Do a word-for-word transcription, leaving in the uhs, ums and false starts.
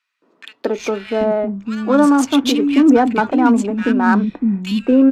pretože uvedomila som si, že čím viac materiálnych vecí mám, tým